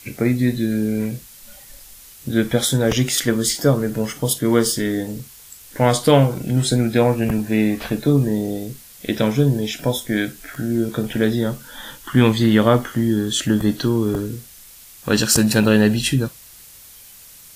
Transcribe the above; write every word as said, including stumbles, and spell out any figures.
j'ai pas idée de de personnes âgées qui se lèvent aussi tard, mais bon, je pense que ouais, c'est pour l'instant, nous ça nous dérange de nous lever très tôt, mais étant jeune, mais je pense que plus, comme tu l'as dit, hein, plus on vieillira, plus euh, se lever tôt, euh, on va dire que ça deviendra une habitude. Hein.